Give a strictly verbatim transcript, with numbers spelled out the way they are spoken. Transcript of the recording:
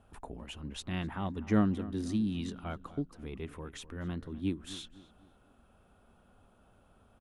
of course, understand how the germs of disease are cultivated for experimental use.